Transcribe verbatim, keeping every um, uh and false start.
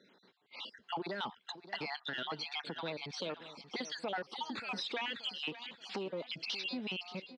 No, we don't. Again, we're looking at for Quinn. So this is our foolproof strategy for achieving